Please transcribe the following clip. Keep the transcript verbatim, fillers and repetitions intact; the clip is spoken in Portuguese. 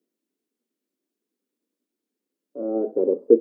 Ah, cara,